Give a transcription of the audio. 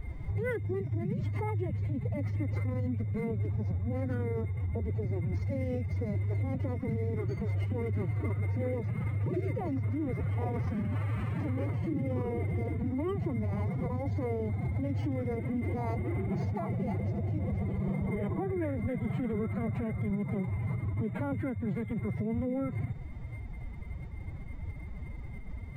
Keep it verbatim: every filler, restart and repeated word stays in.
Look, when, when these projects take extra time to build because of weather, or because of mistakes that the contractor made, or because of shortage of, of materials, what do you guys do as a policy to make sure that we learn from that, but also make sure that we've got stopgaps to keep it from happening? Yeah, part of that is making sure that we're contracting with the with contractors that can perform the work.